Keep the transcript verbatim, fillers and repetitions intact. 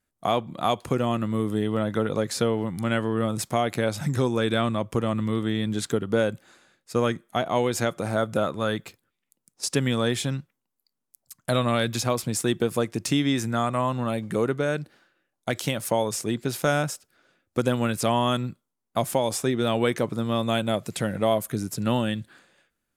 I'll I'll put on a movie when I go to like so whenever we're on this podcast, I go lay down, I'll put on a movie and just go to bed. So like I always have to have that like stimulation. I don't know, it just helps me sleep. If like the T V is not on when I go to bed, I can't fall asleep as fast. But then when it's on, I'll fall asleep and I'll wake up in the middle of the night and I'll have to turn it off because it's annoying.